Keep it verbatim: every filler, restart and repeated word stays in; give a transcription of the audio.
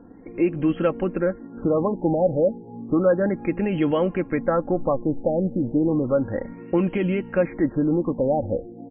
एक दूसरा पुत्र श्रवण कुमार है जो न जाने कितने युवाओं के पिता को पाकिस्तान की जेलों में बंद है, उनके लिए कष्ट झेलने को तैयार है।